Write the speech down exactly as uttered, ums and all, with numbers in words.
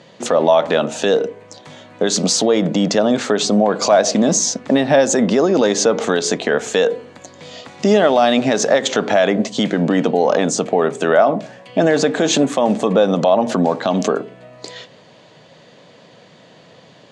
For a lockdown fit. There's some suede detailing for some more classiness, and it has a ghillie lace-up for a secure fit. The inner lining has extra padding to keep it breathable and supportive throughout, and there's a cushioned foam footbed in the bottom for more comfort.